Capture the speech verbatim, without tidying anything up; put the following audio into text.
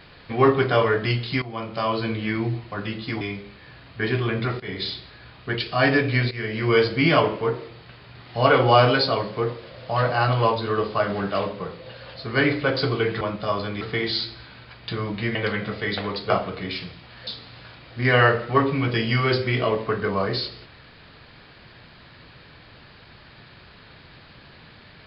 work with our D Q one thousand U or D Q digital interface, which either gives you a U S B output or a wireless output or analog zero to five volt output. So very flexible one thousand interface to give kind of interface works the application. We are working with a U S B output device.